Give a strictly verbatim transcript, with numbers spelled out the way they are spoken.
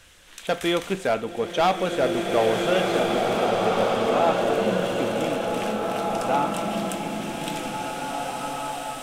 Și apoi eu cât se aduc? O ceapă, se aduc douăzeci, se aduc o ceapă de bătălat, nu știu nimic. Da?